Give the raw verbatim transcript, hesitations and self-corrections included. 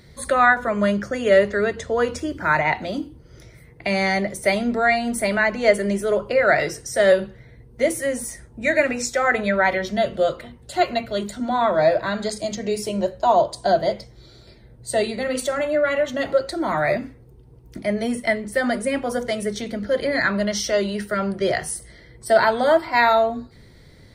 Scar from when Cleo threw a toy teapot at me. And same brain, same ideas, and these little arrows. So this is, you're gonna be starting your writer's notebook technically tomorrow. I'm just introducing the thought of it. So you're gonna be starting your writer's notebook tomorrow. And these, and some examples of things that you can put in it, I'm gonna show you from this. So I love how